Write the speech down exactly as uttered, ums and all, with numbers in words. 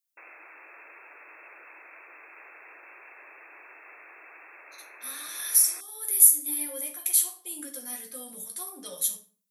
ああ、そうですね。お出かけショッピングとなると、もうほとんどショッ